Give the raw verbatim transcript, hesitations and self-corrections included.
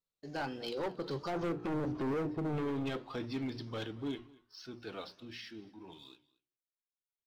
Данный опыт указывает на настоятельную необходимость борьбы с этой растущей угрозой.